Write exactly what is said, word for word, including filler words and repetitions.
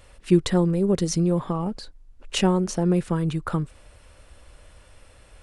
If you tell me what is in your heart, perchance I may find you comfort.